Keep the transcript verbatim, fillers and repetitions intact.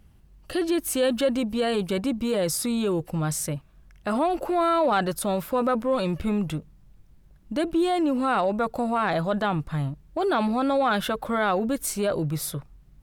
Kejiti adwadibea adwadibea esu ye wokumase. Ehon koa wade tonfo bebro impimdu. Da bia ni ho a wobekọ ho a eho da mpan. Wonam ho na wanhwe kora a wobetia obi so.